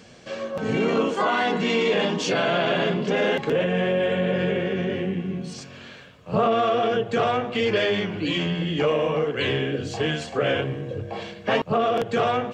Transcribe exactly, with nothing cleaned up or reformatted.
You'll find the enchanted place. A donkey named Eeyore is his friend. A donkey